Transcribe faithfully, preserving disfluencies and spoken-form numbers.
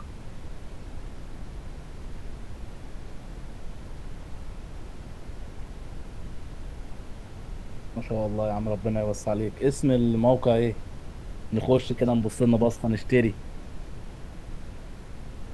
ما شاء الله يا عم، ربنا يوسع عليك. اسم الموقع ايه؟ نخش كده نبص لنا بصه نشتري.